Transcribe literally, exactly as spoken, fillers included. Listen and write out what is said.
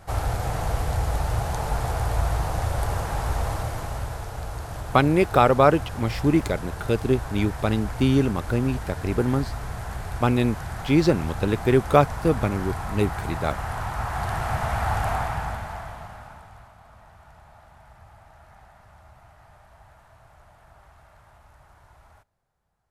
پننہِ کارٕبارٕچ مشہوٗری کرنہٕ خٲطرٕ نِیِو پنٕنۍ تیٖل مقٲمی تقریبن منٛز، پننٮ۪ن چیزن متعلق کٔرِو کتھ تہٕ بنٲوِو نٔوۍ خٔریٖدار۔